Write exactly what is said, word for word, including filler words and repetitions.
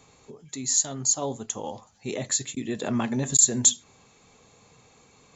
di San Salvatore he executed a magnificent